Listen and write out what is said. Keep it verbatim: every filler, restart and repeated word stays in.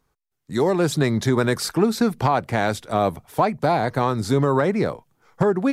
You're listening to an exclusive podcast of Fight Back on Zoomer Radio. Heard we